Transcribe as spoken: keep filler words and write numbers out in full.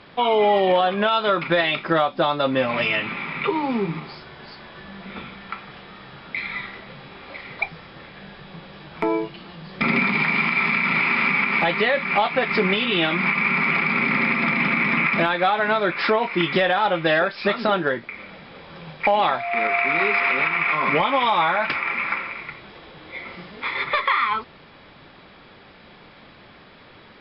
Oh, another bankrupt on the million. Ooh. I did up it to medium, and I got another trophy. Get out of there, six hundred. R. There is an R. One R.